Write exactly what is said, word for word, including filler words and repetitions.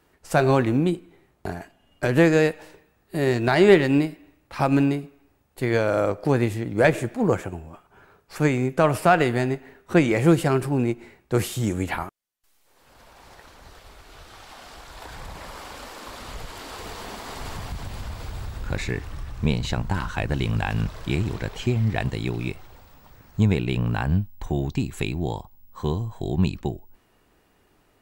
三口林密，哎，而这个呃南越人呢，他们呢这个过的是原始部落生活，所以到了山里边呢，和野兽相处呢都习以为常。可是，面向大海的岭南也有着天然的优越，因为岭南土地肥沃，河湖密布。